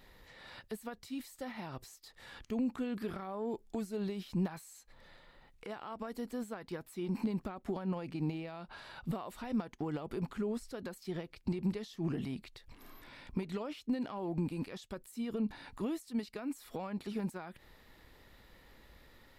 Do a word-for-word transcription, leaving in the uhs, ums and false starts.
Es war tiefster Herbst, dunkelgrau, usselig, nass. Er arbeitete seit Jahrzehnten in Papua-Neuguinea, war auf Heimaturlaub im Kloster, das direkt neben der Schule liegt. Mit leuchtenden Augen ging er spazieren, grüßte mich ganz freundlich und sagte: